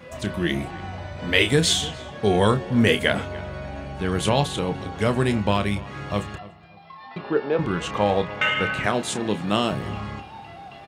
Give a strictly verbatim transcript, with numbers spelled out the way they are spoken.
degree, Magus or Mega. There is also a governing body of secret members called the Council of Nine.